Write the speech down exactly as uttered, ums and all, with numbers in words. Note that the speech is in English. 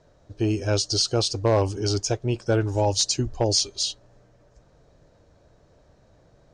Therapy, as discussed above, is a technique that involves two pulses.